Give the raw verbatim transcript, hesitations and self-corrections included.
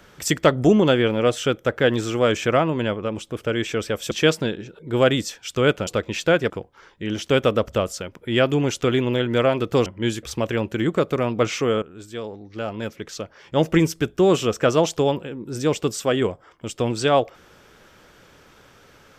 К тик-так-буму, наверное, раз уж это такая незаживающая рана у меня, потому что, повторю еще раз, я все честно, говорить, что это, что так не считает, я или что это адаптация. Я думаю, что Лин-Мануэль Миранда тоже, Мьюзик посмотрел интервью, которое он большое сделал для Netflix, и он, в принципе, тоже сказал, что он сделал что-то свое, потому что он взял